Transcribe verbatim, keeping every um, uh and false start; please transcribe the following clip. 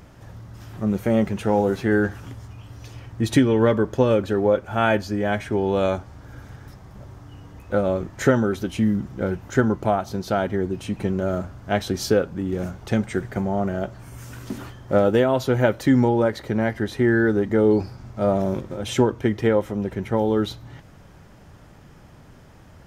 on the fan controllers here. These two little rubber plugs are what hides the actual uh, uh, trimmers that you uh, trimmer pots inside here that you can uh, actually set the uh, temperature to come on at. Uh, they also have two Molex connectors here that go uh, a short pigtail from the controllers.